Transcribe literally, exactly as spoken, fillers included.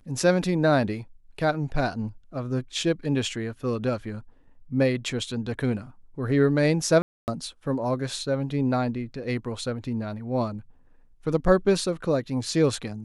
In seventeen ninety, Captain Patton of the ship industry of Philadelphia made Tristan da Cunha, where he remained seven months from August seventeen ninety to April seventeen ninety-one for the purpose of collecting sealskins